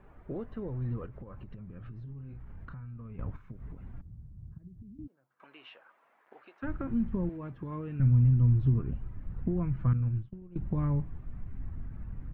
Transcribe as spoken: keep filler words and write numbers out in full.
Wote wawili walikuwa wakitembea vizuri kando ya ufukwe. Hadithi hii inatufundisha, ukitaka mtu au watu wawe na mwenendo mzuri, kuwa mfano mzuri kwao